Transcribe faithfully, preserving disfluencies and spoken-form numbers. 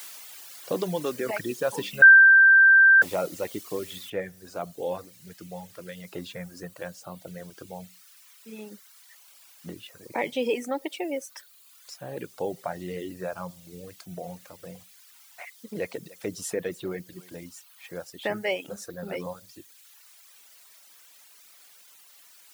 Todo mundo odeia o Chris e assistindo. Já, Zack Code, gêmeos a bordo, muito bom também. Aquele gêmeos em transição também é muito bom. Sim. Deixa eu ver. Par de Reis nunca tinha visto. Sério, pô, o Par de Reis era muito bom também. E aquele, a feiticeira de Waverly Place. Chegou a assistir? Também. Da Selena Gomez.